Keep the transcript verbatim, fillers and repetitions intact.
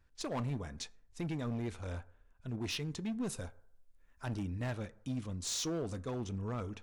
So on he went, thinking only of her, and wishing to be with her. And he never even saw the golden road.